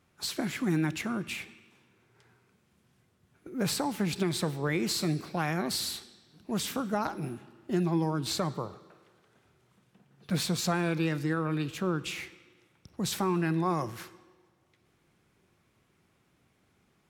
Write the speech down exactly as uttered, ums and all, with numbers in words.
especially in the church. The selfishness of race and class was forgotten in the Lord's Supper. The society of the early church was found in love.